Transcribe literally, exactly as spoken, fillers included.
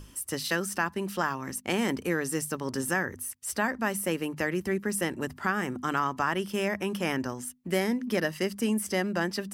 to show-stopping flowers and irresistible desserts, start by saving thirty-three percent with Prime on all body care and candles. Then get a fifteen-stem bunch of